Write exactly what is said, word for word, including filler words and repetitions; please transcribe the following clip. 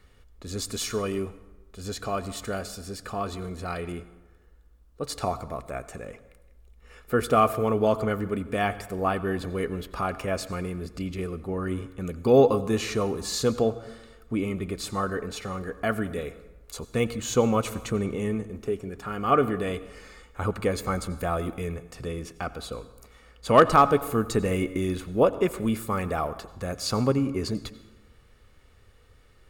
Does this destroy you? Does this cause you stress? Does this cause you anxiety? Let's talk about that today. First off, I want to welcome everybody back to the Libraries and Weight Rooms podcast. My name is D J Ligori, and the goal of this show is simple. We aim to get smarter and stronger every day. So thank you so much for tuning in and taking the time out of your day. I hope you guys find some value in today's episode. So our topic for today is, what if we find out that somebody isn't